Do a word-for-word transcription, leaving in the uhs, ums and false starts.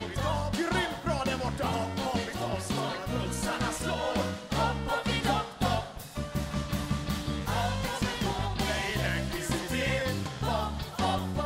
Grymt bra där borta, hopp, hopp i topp, snart pulsarna slår. Hopp, hopp i topp, topp. Allt måste gå med elektricitet. Hopp, hopp, hopp.